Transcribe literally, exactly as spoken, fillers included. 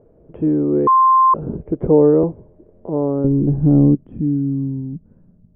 to a uh, tutorial on how to